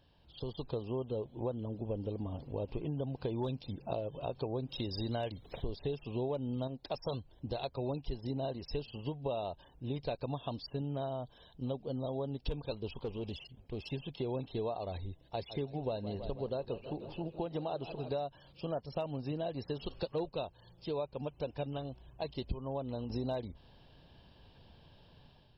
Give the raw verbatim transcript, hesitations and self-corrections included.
so suka zo da wannan guban dalma, wato inda muka yi wanki aka wanke zinari, so sai su zo wannan kasan da aka wanke zinari sai su zuba lita kamar hamsin na na wani chemical da suka zo da shi, to shi suke wankewa a rahi, ashe guba ne. Saboda haka su ko jama'a da suka ga suna ta samun zinari sai suka dauka cewa kamar tankan nan ake tona wannan zinari.